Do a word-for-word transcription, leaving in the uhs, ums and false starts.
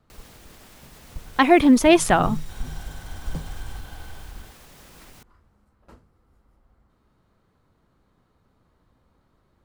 I heard him say so.